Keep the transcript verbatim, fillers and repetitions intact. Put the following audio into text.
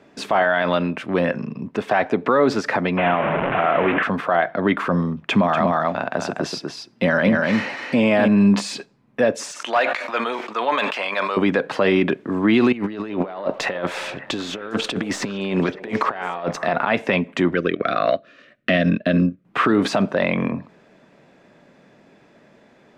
Fire Island win. The fact that Bros is coming out uh, a week from Friday, a week from tomorrow, tomorrow uh, as, uh, of this, as of this airing, airing. and that's like the move, The Woman King, a movie that played really, really well at TIFF, deserves to be seen with big crowds, and I think do really well, and and prove something